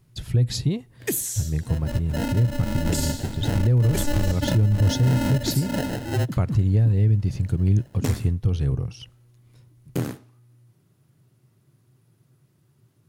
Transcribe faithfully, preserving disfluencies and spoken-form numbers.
Flexi, también con batería en alquiler, partiendo de veintitrés mil euros, y la versión Bose Flexi partiría de veinticinco mil ochocientos euros.